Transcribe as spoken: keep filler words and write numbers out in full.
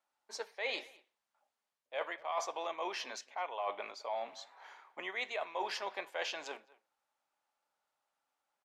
It's a faith. Every possible emotion is cataloged in the Psalms. When you read the emotional confessions of